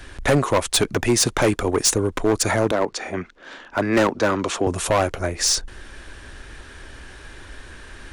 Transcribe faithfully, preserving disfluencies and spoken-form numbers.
Pencroff took the piece of paper which the reporter held out to him, and knelt down before the fireplace.